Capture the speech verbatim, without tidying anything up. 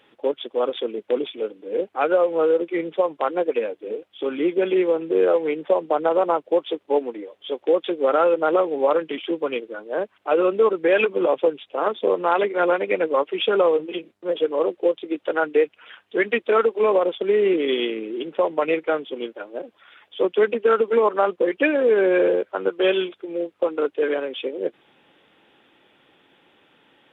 கோர்ட்ஸுக்கு வர சொல்லி போலீஸ்ல இருந்து அது அவங்க அது வரைக்கும் இன்ஃபார்ம் பண்ண கிடையாது. ஸோ லீகலி வந்து அவங்க இன்ஃபார்ம் பண்ணாதான் நான் கோர்ட்ஸுக்கு போக முடியும். ஸோ கோர்ட்ஸுக்கு வராதனால அவங்க வாரண்ட் இஷ்யூ பண்ணியிருக்காங்க. அது வந்து ஒரு பேலபிள் அஃபென்ஸ் தான். ஸோ நாளைக்கு நாளைக்கு எனக்கு அஃபிஷியலா வந்து இன்ஃபர்மேஷன் வரும். கோர்ட்ஸுக்கு இத்தனை டேட் டுவெண்ட்டி தேர்டுக்குள்ள வர சொல்லி இன்ஃபார்ம் பண்ணியிருக்காங்கன்னு சொல்லியிருக்காங்க. ஸோ டுவெண்ட்டி தேர்டுக்குள்ள ஒரு நாள் போயிட்டு அந்த பேலுக்கு மூவ் பண்ற தேவையான விஷயங்கள்